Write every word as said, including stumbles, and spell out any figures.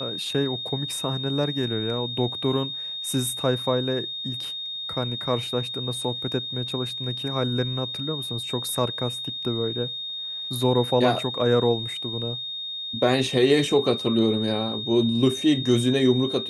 Şey o komik sahneler geliyor ya. O doktorun siz tayfayla ilk hani karşılaştığında sohbet etmeye çalıştığındaki hallerini hatırlıyor musunuz? Çok sarkastikti böyle. Zoro falan Ya çok ayar olmuştu buna. ben şeye çok hatırlıyorum ya. Bu Luffy gözüne yumruk atıyor.